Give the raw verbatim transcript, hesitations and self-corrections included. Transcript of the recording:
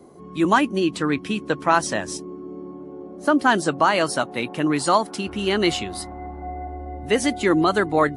You might need to repeat the process. Sometimes a BIOS update can resolve T P M issues. Visit your motherboard